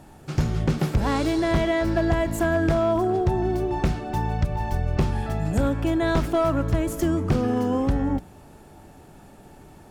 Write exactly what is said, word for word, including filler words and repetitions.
Friday night and the lights are low, looking out for a place to go.